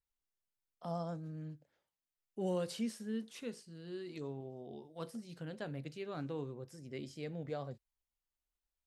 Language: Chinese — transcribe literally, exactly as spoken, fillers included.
嗯，我其实确实有我自己，可能在每个阶段都有我自己的一些目标和。